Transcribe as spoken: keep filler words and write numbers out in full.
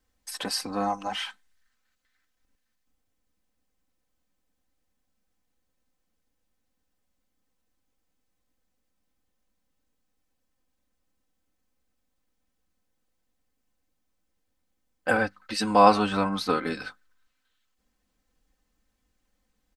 Stresli dönemler. Evet, bizim bazı hocalarımız da öyleydi.